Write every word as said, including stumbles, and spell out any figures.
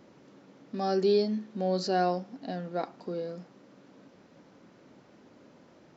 Merlyn Mozell and Racquel